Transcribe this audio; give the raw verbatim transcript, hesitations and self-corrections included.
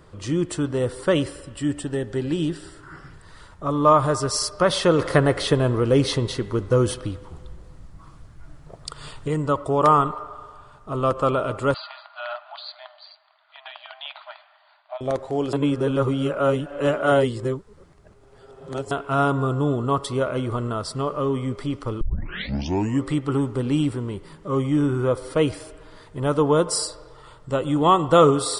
Due to their faith, due to their belief, Allah has a special connection and relationship with those people. In the Quran, Allah Ta'ala addresses the Muslims in a unique way. Allah calls them Amanu, not Ya Ayyuhan Nas, not O you people, O you people who believe in me, O you who have faith. In other words, that you aren't those